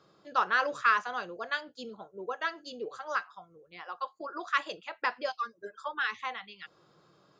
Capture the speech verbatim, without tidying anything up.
ต่อหน้าลูกค้าเสียหน่อย หนูก็นั่งกินของ หนูก็นั่งกินอยู่ข้างหลังของหนูเนี่ย แล้วก็คุณ ลูกค้าเห็นแค่แป๊บเดียวตอนหนูเดินเข้ามาแค่นั้นเองอะ